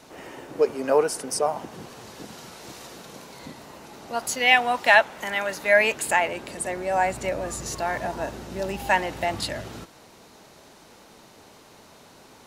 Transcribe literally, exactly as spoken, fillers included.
what you noticed and saw. Well, today I woke up and I was very excited because I realized it was the start of a really fun adventure.